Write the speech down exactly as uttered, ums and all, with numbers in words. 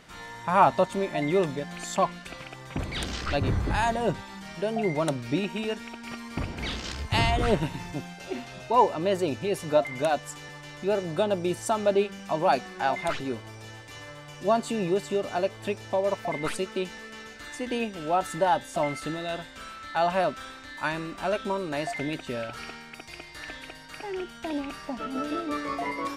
Haha, touch me and you'll get shocked. Lagi, aduh, don't you wanna be here? Aduh. Wow, amazing, he's got guts. You're gonna be somebody. Alright, I'll help you. Once you use your electric power for the city. City, what's that? Sounds similar. I'll help. I'm Elecmon, nice to meet you.